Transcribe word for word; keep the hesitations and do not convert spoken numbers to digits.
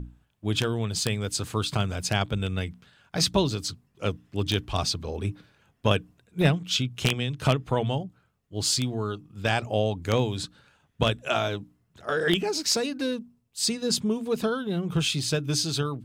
which everyone is saying that's the first time that's happened, and I, I suppose it's a legit possibility. But, you know, she came in, cut a promo. We'll see where that all goes. But uh, are, are you guys excited to see this move with her? You know, because she said this is her